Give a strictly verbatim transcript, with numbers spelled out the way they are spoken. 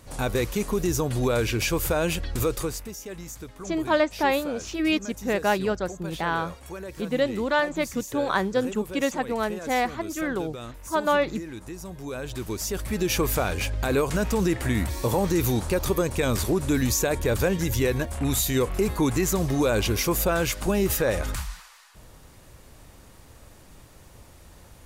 Avec 에코대전부age chauffage, votre spécialiste plomberie. 친팔레스타인 시위 집회가 이어졌습니다. 이들은 노란색 교통 안전 조끼를 착용한 채 한 줄로 터널 입. le désembuage de vos circuits de chauffage. Alors n'attendez plus. Rendez-vous quatre-vingt-quinze route de Lussac à Val-d'Ivienne ou sur écodesembuage chauffage point f r.